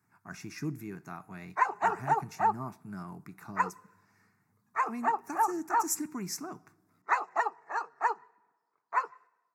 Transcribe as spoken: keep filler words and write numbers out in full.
or she should view it that way, or how can she not know? Because, I mean, that's a, that's a slippery slope.